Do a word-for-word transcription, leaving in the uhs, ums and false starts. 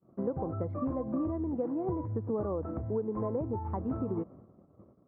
لكم تشكيلة كبيرة من جميع الاكسسوارات ومن ملابس حديث الوجه.